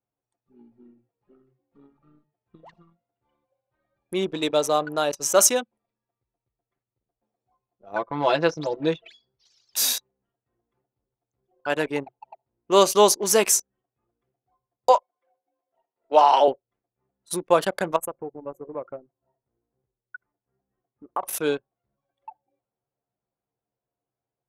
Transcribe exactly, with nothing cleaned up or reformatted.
Mini-Belebersamen, nice. Was ist das hier? Ja, können wir einsetzen, warum nicht? Weitergehen. Los, los, U sechs. Oh. Wow. Super, ich habe kein Wasser-Pokémon, was da rüber kann. Ein Apfel.